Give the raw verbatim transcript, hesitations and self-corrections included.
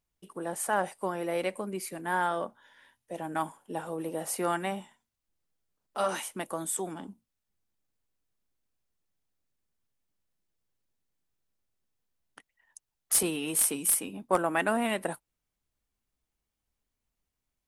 películas, ¿sabes? Con el aire acondicionado, pero no, las obligaciones, ay, me consumen. Sí, sí, sí, por lo menos en el transcurso